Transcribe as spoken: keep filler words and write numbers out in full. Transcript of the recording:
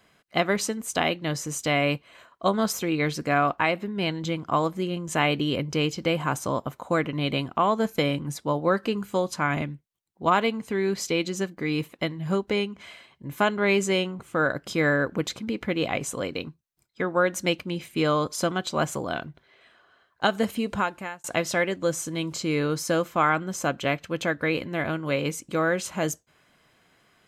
Ever since diagnosis day, almost three years ago, I have been managing all of the anxiety and day-to-day hustle of coordinating all the things while working full-time, wadding through stages of grief, and hoping and fundraising for a cure, which can be pretty isolating. Your words make me feel so much less alone. Of the few podcasts I've started listening to so far on the subject, which are great in their own ways, yours has